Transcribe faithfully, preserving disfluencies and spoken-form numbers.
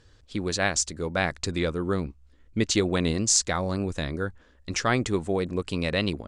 He was asked to go back to the other room. Mitya went in, scowling with anger, and trying to avoid looking at anyone.